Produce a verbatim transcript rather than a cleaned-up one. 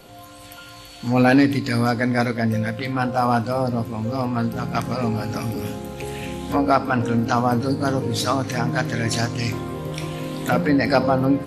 Mulane didhawuhaken karo Kanjeng Nabi mantawadha rabbangga mantakabara matangga. Wong kapan gelem tawadhu karo bisa diangkat derajate. Tapi nek kapan